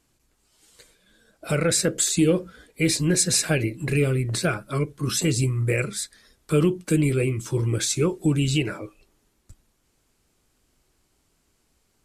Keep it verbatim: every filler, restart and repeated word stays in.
A recepció és necessari realitzar el procés invers per obtenir la informació original.